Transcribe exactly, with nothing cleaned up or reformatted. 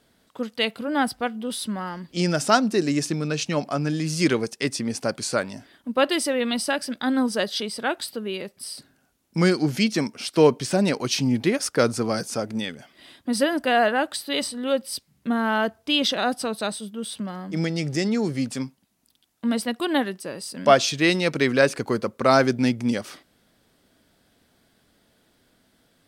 kur tiek runāts par dusmām. И на самом деле, если мы начнем анализировать эти места Писания, un patiesībā, ja mēs sāksim analizēt šīs raksturvietas, мы увидим, что Писание очень резко отзывается о гневе. Mēs zinām, ka raksturvietas ļoti uh, tieši atsaucās uz dusmām. И мы нигде не увидим un mēs nekur neredzēsim поощрение проявлять какой-то праведный гнев.